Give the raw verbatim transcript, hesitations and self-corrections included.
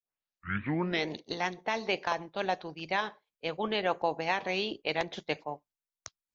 Irunen lantaldeka antolatu dira eguneroko beharrei erantzuteko.